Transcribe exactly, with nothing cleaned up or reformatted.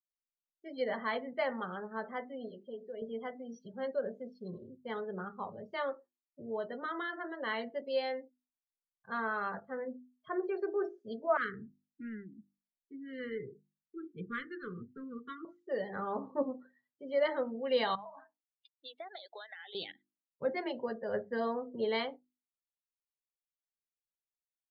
自己的孩子在忙，然后他自己也可以做一些他自己喜欢做的事情，这样子蛮好的。像我的妈妈他们来这边啊、呃，他们他们就是不习惯，嗯，就是不喜欢这种生活方式，然后就觉得很无聊。你在美国哪里啊？我在美国德州，你嘞？